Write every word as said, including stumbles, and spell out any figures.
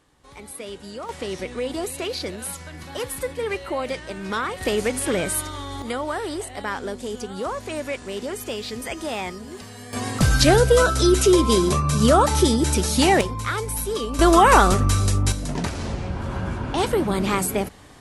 And save your favorite radio stations instantly recorded in My Favorites list. No worries about locating your favorite radio stations again. Jovial E T V, your key to hearing and seeing the world. Everyone has their